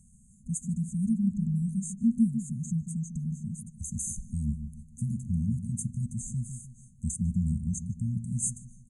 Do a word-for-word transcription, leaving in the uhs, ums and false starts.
dass bei der Förderung der Nachrichten die Ressourcen stark ist. Es ist ein Direktmann konzipierte Schiff, das modern ausgebaut ist